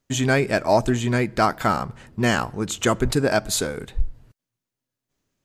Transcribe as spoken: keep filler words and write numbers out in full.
Unite at authors unite dot com. Now, let's jump into the episode.